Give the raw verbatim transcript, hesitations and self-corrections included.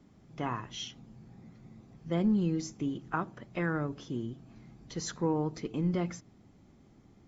dash. Then use the up arrow key to scroll to index